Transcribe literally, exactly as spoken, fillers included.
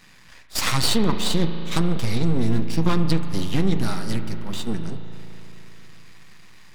사심 없이 한 개인의 주관적 의견이다 이렇게 보시면은